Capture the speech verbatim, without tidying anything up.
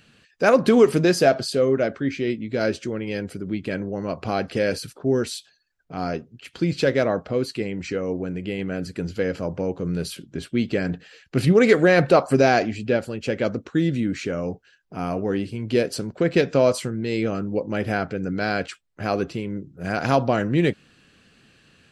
That'll do it for this episode. I appreciate you guys joining in for the Weekend Warm-Up Podcast. Of course, uh, please check out our post-game show when the game ends against VfL Bochum this, this weekend. But if you want to get ramped up for that, you should definitely check out the preview show uh, where you can get some quick-hit thoughts from me on what might happen in the match, how the team, how Bayern Munich